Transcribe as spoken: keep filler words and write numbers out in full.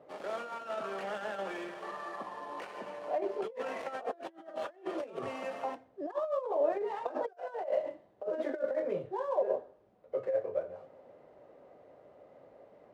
Girl, I love it when we. No, we're not gonna do it. I thought you were gonna bring me. No. Okay, I feel bad now.